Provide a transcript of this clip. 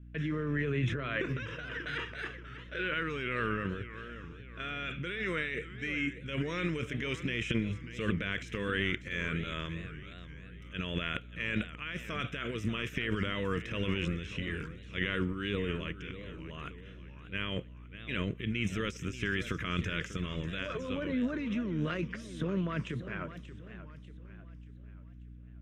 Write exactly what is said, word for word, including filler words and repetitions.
You were really trying. I really don't remember. Uh, but anyway, the the one with the Ghost Nation sort of backstory and um, and all that, and I thought that was my favorite hour of television this year. Like, I really liked it a lot. Now, you know, it needs the rest of the series for context and all of that. So. What did, what did you like so much about it?